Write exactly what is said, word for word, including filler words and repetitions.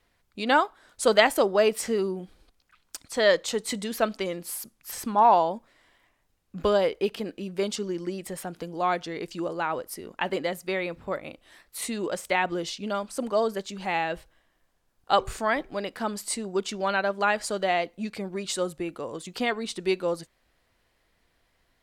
you know? So that's a way to to to, to do something s- small, but it can eventually lead to something larger if you allow it to. I think that's very important to establish, you know, some goals that you have up front when it comes to what you want out of life so that you can reach those big goals. You can't reach the big goals if